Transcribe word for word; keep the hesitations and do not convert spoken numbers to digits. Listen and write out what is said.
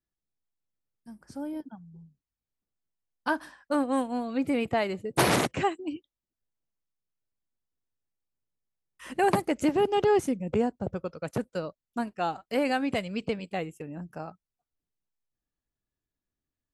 なんかそういうのも。あ、うんうんうん、見てみたいです。確かに。でもなんか自分の両親が出会ったとことか、ちょっとなんか映画みたいに見てみたいですよね。なんか、